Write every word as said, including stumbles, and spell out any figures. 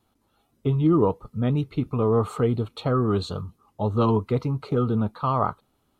In Europe, many people are afraid of terrorism, although getting killed in a car accident